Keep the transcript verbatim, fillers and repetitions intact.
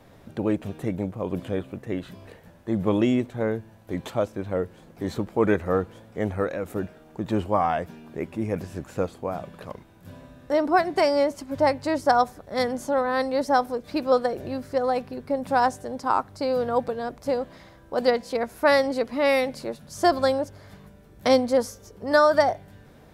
away from taking public transportation. They believed her, they trusted her, they supported her in her effort, which is why they had a successful outcome. The important thing is to protect yourself and surround yourself with people that you feel like you can trust and talk to and open up to, whether it's your friends, your parents, your siblings, and just know that